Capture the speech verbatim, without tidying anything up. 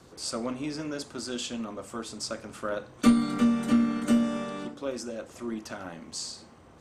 So when he's in this position on the first and second fret, he plays that three times.